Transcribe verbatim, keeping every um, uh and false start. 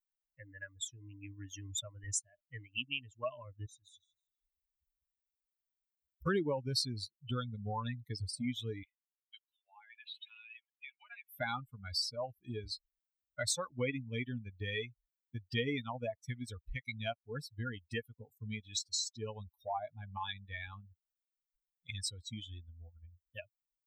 and then I'm assuming you resume some of this in the evening as well, or this is... Pretty well this is during the morning, because it's usually the quietest time. And what I've found for myself is if I start waiting later in the day, the day and all the activities are picking up where it's very difficult for me just to still and quiet my mind down. And so it's usually in the morning. Yeah.